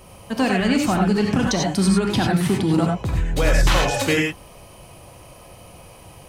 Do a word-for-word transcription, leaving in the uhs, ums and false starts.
radiofonico del progetto Sblocchiamo il futuro.